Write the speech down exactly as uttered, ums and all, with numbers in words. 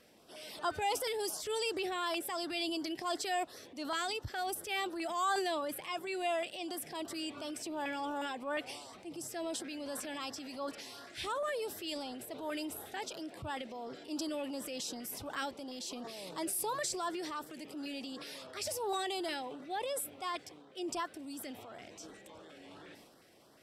A person who's truly behind celebrating Indian culture. Diwali post stamp, we all know, is everywhere in this country thanks to her and all her hard work. Thank you so much for being with us here on I T V Gold. How are you feeling supporting such incredible Indian organizations throughout the nation and so much love you have for the community? I just want to know, what is that in-depth reason for it?